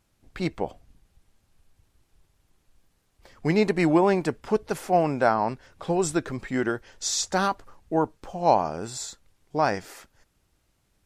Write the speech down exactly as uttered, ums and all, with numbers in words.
people. We need to be willing to put the phone down, close the computer, stop or pause life,